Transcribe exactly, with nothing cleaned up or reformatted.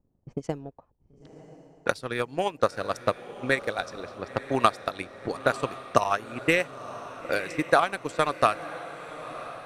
niin sen mukaan. Tässä oli jo monta sellaista meikäläiselle sellaista punaista lippua. Tässä oli taide. Sitten aina kun sanotaan